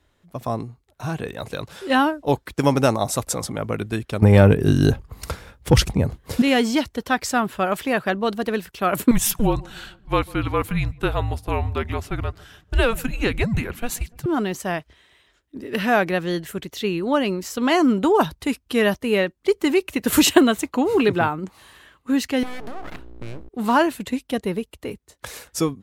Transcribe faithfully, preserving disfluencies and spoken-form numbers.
vad fan är det egentligen? Ja. Och det var med den ansatsen som jag började dyka ner i forskningen. Det är jag jättetacksam för av flera skäl. Både för att jag vill förklara för min son varför eller varför inte han måste ha de där glasögonen. Men även för egen del. För här sitter man nu så här höggravid fyrtiotre-åring som ändå tycker att det är lite viktigt att få känna sig cool ibland. Och hur ska jag göra då? Och varför tycker jag att det är viktigt? Så